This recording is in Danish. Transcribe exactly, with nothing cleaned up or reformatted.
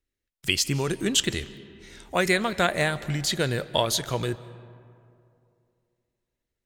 hvis de måtte ønske det. Og i Danmark der er politikerne også kommet